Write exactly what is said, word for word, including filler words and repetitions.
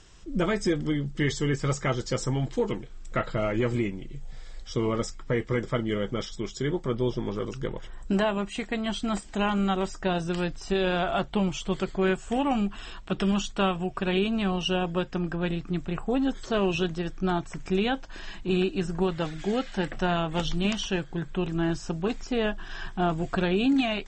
Давайте вы, прежде всего, расскажете о самом форуме, как о явлении, чтобы проинформировать наших слушателей. Мы продолжим уже разговор. Да, вообще, конечно, странно рассказывать о том, что такое форум, потому что в Украине уже об этом говорить не приходится, уже девятнадцать лет, и из года в год это важнейшее культурное событие в Украине,